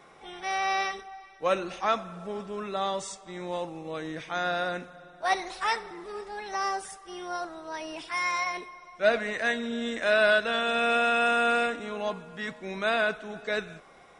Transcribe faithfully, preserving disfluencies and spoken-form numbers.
والحب ذو العصف والريحان والحب ذو العصف والريحان فبأي آلاء ربكما تكذبان